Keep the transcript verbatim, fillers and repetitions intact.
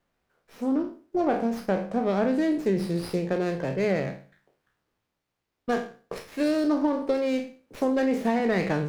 その子が確か多分アルゼンチン出身かなんかで、まあ、普通の本当にそんなに冴えない感